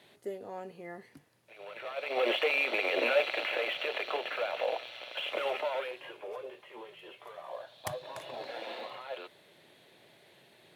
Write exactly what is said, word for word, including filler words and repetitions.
thing on here. Anyone driving Wednesday evening and night could face difficult travel. Snowfall rates of one to two inches per hour. Are possible.